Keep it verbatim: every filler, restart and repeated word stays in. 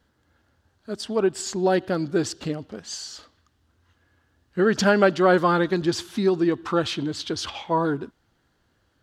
That's what it's like on this campus. Every time I drive on, I can just feel the oppression. It's just hard.